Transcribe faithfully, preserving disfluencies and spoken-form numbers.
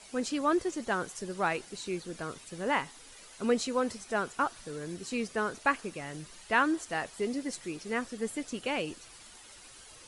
When she wanted to dance to the right, the shoes would dance to the left, and when she wanted to dance up the room, the shoes danced back again, down the steps, into the street, and out of the city gate.